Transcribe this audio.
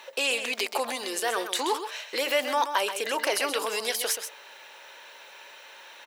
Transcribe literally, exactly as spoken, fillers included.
et élus des communes alentours, l'événement a été l'occasion de revenir sur